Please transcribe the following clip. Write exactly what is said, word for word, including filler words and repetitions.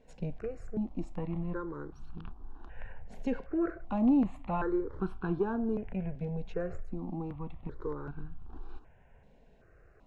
песни и старинные романсы. С тех пор они и стали постоянной и любимой частью моего репертуара.